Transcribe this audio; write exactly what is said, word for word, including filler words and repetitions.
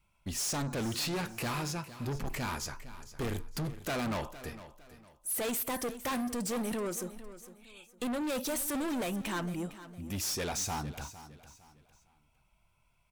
Il Santa Lucia casa dopo casa, per tutta la notte. Sei stato tanto generoso e non mi hai chiesto nulla in cambio, disse la santa.